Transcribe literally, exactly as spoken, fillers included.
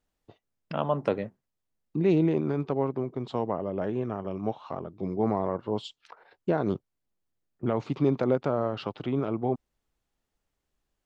اه منطقي. ليه؟ لأن أنت برضو ممكن تصاب على العين، على المخ، على الجمجمة، على الراس. يعني لو في اتنين تلاتة شاطرين قلبهم